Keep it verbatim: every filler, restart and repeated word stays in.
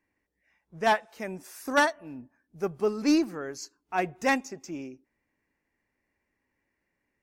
that can threaten the believer's identity